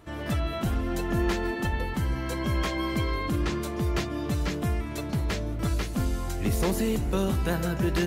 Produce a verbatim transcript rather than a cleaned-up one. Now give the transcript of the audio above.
Les sons et portables de